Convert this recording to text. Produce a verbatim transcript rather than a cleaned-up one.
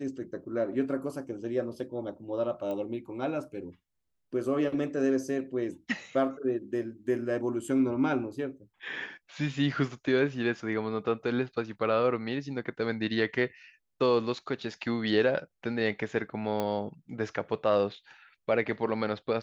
espectacular. Y otra cosa que sería, no sé cómo me acomodara para dormir con alas, pero pues obviamente debe ser pues parte de, de, de la evolución normal, ¿no es cierto? Sí, sí, justo te iba a decir eso, digamos, no tanto el espacio para dormir, sino que también diría que todos los coches que hubiera tendrían que ser como descapotados para que por lo menos puedas